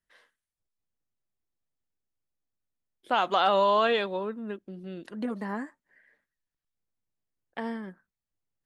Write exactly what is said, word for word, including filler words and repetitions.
สามร้อยโอ้ยโอ้โหนึกอื้อหือเดี๋ยวนะอ่า